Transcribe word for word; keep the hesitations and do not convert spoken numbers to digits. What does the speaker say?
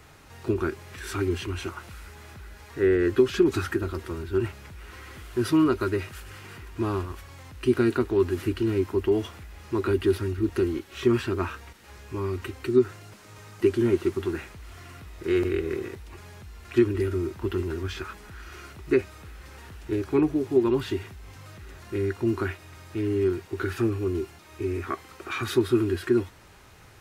今回作業しました。えー、どうしても助けたかったんですよね。でその中でまあ機械加工でできないことを、まあ、外注さんに振ったりしましたが、まあ結局できないということで、えー、自分でやることになりました。で、えー、この方法がもし、えー、今回、えー、お客さんの方に、えー、発送するんですけど、